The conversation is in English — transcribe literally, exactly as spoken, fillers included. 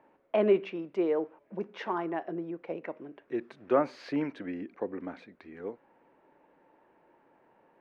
energy deal with China and the U K government? It does seem to be a problematic deal.